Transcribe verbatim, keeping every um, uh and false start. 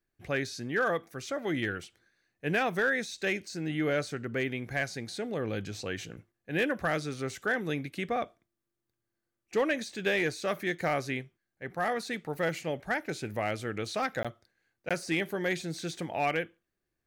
place in Europe for several years, and now various states in the U S are debating passing similar legislation, and enterprises are scrambling to keep up. Joining us today is Safia Kazi, a privacy professional practice advisor at Osaka. That's the Information System Audit